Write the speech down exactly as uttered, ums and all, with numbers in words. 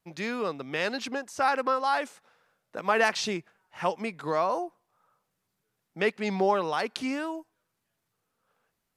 do on the management side of my life that might actually help me grow, make me more like you?